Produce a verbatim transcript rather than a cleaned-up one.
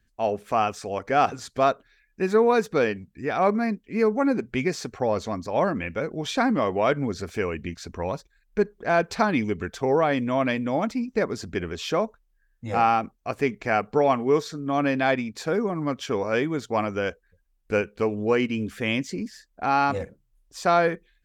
old farts like us, but there's always been, yeah, I mean, yeah, one of the biggest surprise ones I remember, well, Shane Woden was a fairly big surprise, but uh, Tony Liberatore in nineteen ninety, that was a bit of a shock. Yeah. Um, I think uh, Brian Wilson, nineteen eighty-two, I'm not sure he was one of the the, the leading fancies. Um, yeah. So,